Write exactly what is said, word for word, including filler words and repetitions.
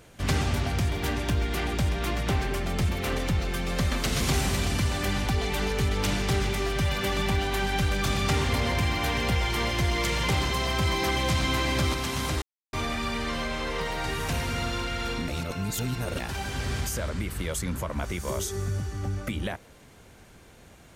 Soy nada. Servicios informativos. Pilar.